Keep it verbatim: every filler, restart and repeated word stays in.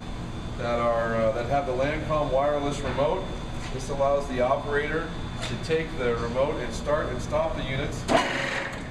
that are uh, that have the Landcom wireless remote. This allows the operator to take the remote and start and stop the units